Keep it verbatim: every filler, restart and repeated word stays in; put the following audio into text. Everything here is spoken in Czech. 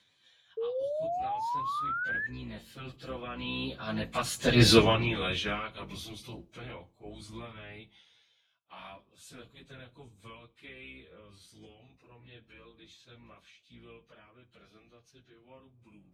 A ochutnal jsem svůj první nefiltrovaný a nepasterizovaný ležák a byl jsem z toho úplně okouzlený. A vlastně takový ten jako velký zlom pro mě byl, když jsem navštívil právě prezentaci pivovaru Brut.